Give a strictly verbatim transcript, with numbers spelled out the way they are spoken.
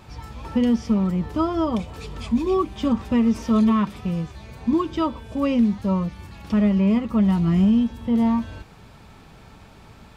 pero sobre todo muchos personajes, muchos cuentos para leer con la maestra